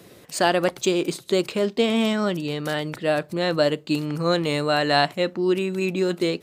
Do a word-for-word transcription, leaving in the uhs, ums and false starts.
सारे बच्चे इससे खेलते हैं और ये माइनक्राफ्ट में वर्किंग होने वाला है। पूरी वीडियो देख